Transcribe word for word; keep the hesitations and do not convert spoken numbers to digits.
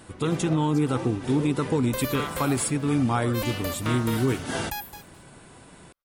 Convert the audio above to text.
Estudante nome da Cultura e da Política, falecido em maio de dois mil e oito.